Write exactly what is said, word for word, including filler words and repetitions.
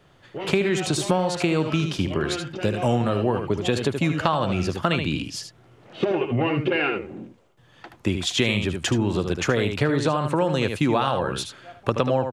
caters to small-scale beekeepers that own or work with just a few colonies of honeybees. Sold at one ten. The exchange of tools of the trade carries on for only a few hours, but the more